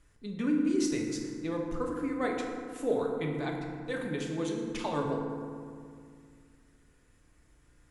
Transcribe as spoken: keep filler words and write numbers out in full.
In doing these things, they were perfectly right, for, in fact, their condition was intolerable.